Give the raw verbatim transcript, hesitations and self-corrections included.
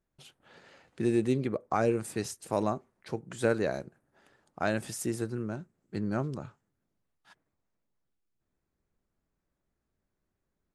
Bir de dediğim gibi Iron Fist falan çok güzel yani. Iron Fist'i izledin mi? Bilmiyorum da.